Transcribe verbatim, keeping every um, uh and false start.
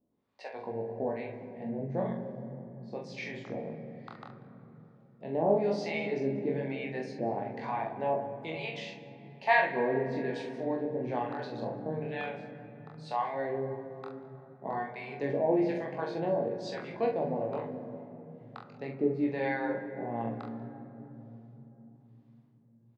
typical recording, and then drummer. So let's choose drummer. And now what you'll see is it's given me this guy, Kyle. Now, in each category, you'll see there's four different genres. There's alternative, songwriter, R and B. There's all these different personalities. So if you click on one of them, that gives you their um,